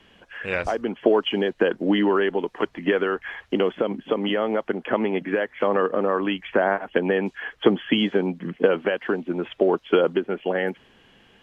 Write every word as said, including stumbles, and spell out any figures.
Yes. I've been fortunate that we were able to put together, you know, some, some young up and coming execs on our, on our league staff, and then some seasoned uh, veterans in the sports uh, business landscape.